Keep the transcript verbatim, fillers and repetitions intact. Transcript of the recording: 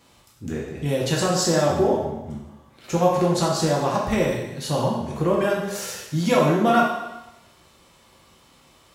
네. 예, 재산세하고 음, 음. 종합부동산세하고 합해서 네. 그러면 이게 얼마나